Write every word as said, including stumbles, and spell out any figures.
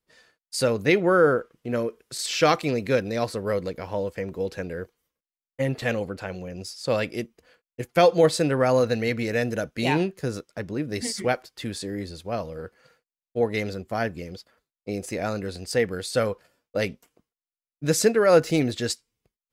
So they were, you know, shockingly good, and they also rode like a Hall of Fame goaltender and ten overtime wins. So like it, it felt more Cinderella than maybe it ended up being, because yeah. I believe they swept two series as well, or four games and five games against the Islanders and Sabres. So like the Cinderella teams just